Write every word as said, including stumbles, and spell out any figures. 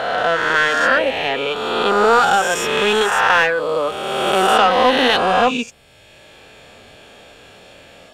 of my family and more of a spring-inspired look. And so I'm hoping that when you